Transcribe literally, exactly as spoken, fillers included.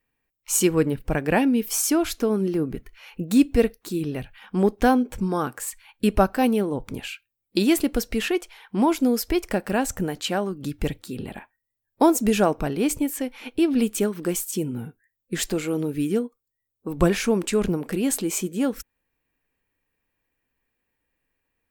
Сегодня в программе все, что он любит. Гиперкиллер, мутант Макс и пока не лопнешь. И если поспешить, можно успеть как раз к началу гиперкиллера. Он сбежал по лестнице и влетел в гостиную. И что же он увидел? В большом черном кресле сидел